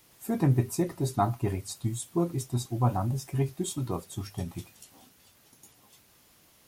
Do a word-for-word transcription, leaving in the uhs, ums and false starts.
Für den Bezirk des Landgerichts Duisburg ist das Oberlandesgericht Düsseldorf zuständig.